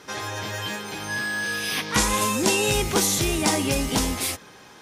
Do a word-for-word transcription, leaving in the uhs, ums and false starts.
爱你不需要原因。